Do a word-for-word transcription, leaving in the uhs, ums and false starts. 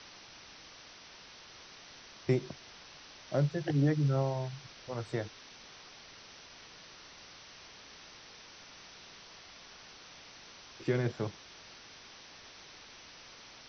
Sí, antes diría que no conocía. ¿Qué eso?